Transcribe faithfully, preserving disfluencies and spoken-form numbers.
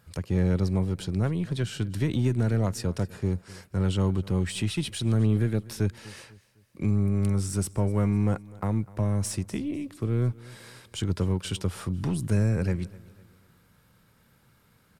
Takie rozmowy przed nami, chociaż dwie i jedna relacja, o tak należałoby to uściślić. Przed nami wywiad z zespołem Ampa City, który przygotował Krzysztof Buzderewicz.